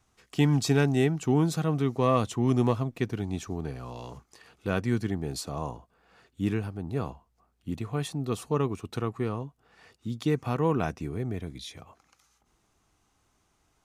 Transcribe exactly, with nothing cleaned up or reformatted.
김진아님, 좋은 사람들과 좋은 음악 함께 들으니 좋으네요. 라디오 들으면서 일을 하면요, 일이 훨씬 더 수월하고 좋더라고요. 이게 바로 라디오의 매력이죠.